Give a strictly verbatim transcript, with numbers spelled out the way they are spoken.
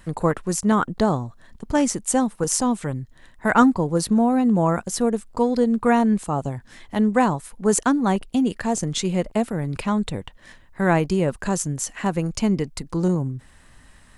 Court was not dull. The place itself was sovereign. Her uncle was more and more a sort of golden grandfather, and Ralph was unlike any cousin she had ever encountered, her idea of cousins having tended to gloom.